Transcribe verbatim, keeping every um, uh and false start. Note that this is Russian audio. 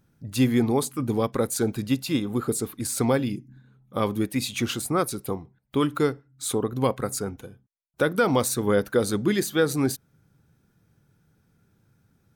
девяносто два процента детей, выходцев из Сомали, а в две тысячи шестнадцатом только сорок два процента. Тогда массовые отказы были связаны с